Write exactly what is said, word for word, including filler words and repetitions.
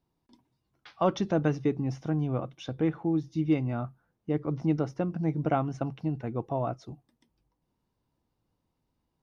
"Oczy te bezwiednie stroniły od przepychu, zdziwienia, jak od niedostępnych bram zamkniętego pałacu."